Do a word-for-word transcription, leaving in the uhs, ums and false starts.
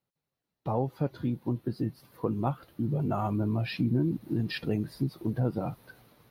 Bau, Vertrieb und Besitz von Machtübernahmemaschinen sind strengstens untersagt.